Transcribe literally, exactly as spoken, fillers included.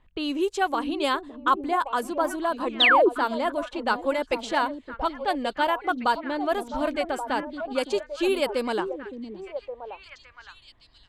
टीव्हीच्या वाहिन्या आपल्या आजूबाजूला घडणाऱ्या चांगल्या गोष्टी दाखवण्यापेक्षा फक्त नकारात्मक बातम्यांवरच भर देत असतात याची चीड येते मला.